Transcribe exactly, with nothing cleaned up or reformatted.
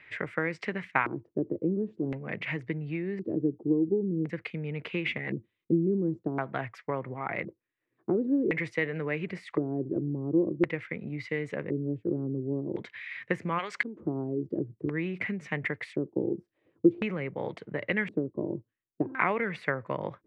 refers to the fact that the English language has been used as a global means of communication in numerous dialects worldwide. I was really interested in the way he describes a model of the different uses of English around the world. This model is comprised of three concentric circles, which he labeled the inner circle, the outer circle,